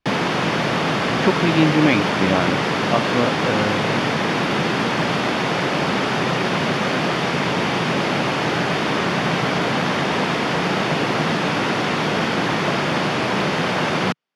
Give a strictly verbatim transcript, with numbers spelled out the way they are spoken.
Çok ilgincime gitti yani. Aslında e,